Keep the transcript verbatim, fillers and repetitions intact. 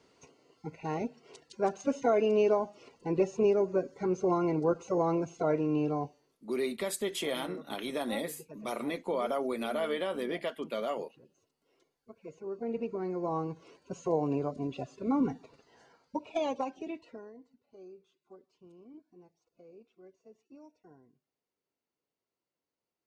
Okay, so that's the starting needle, and this needle that comes along and works along the starting needle. Gure ikastetxean, agidanez, barneko arauen arabera debekatuta dago. Okay, so we're going to be going along the soul needle in just a moment. Okay, I'd like you to turn to page fourteen, the next page, where it says heel turn.